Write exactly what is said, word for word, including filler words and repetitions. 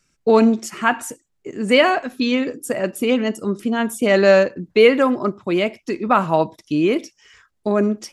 und hat sehr viel zu erzählen, wenn es um finanzielle Bildung und Projekte überhaupt geht. Und